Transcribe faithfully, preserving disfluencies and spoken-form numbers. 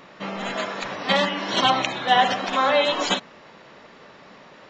and puff that mighty